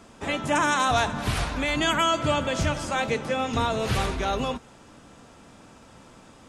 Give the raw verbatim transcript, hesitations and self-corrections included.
حتاوة من عقب شخصك تمضى القلب